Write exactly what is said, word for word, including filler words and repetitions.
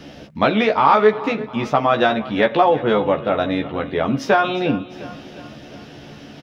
మళ్ళీ ఆ వ్యక్తి ఈ సమాజానికి ఎట్లా ఉపయోగపడతాడనేటువంటి అంశాలని